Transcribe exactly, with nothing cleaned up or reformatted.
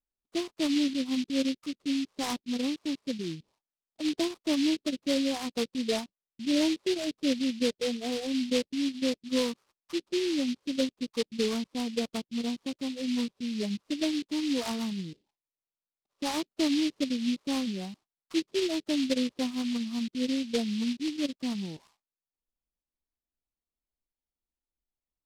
Entah kamu dihampiri kucing saat merasa sedih. Entah kamu percaya atau tidak, dilansir e c b dot n l m dot u s dot gov, kucing yang sudah cukup dewasa dapat merasakan emosi yang sedang kamu alami. Saat kamu sedih misalnya, kucing akan berusaha menghampiri dan menghibur kamu.